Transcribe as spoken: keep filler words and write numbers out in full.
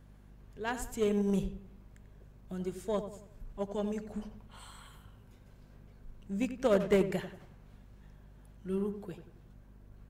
Last year May on the fourth, Okomiku Victor Dega lórúkọ ẹ̀.